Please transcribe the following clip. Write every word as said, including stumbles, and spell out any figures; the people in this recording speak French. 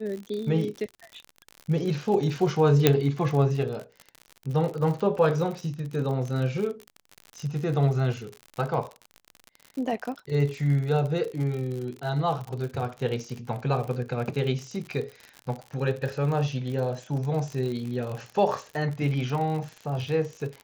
euh, des Mais, de stage. mais il faut, il faut choisir, il faut choisir. Donc, donc toi, par exemple, si tu étais dans un jeu, si tu étais dans un jeu, d'accord, D'accord. et tu avais eu un arbre de caractéristiques. Donc l'arbre de caractéristiques, donc pour les personnages, il y a souvent, c'est, il y a force, intelligence, sagesse